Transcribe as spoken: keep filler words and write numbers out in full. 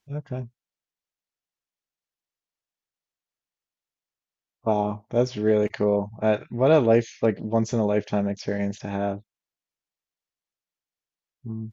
Okay. Wow, that's really cool. Uh, what a life, like once in a lifetime experience to have. Mm.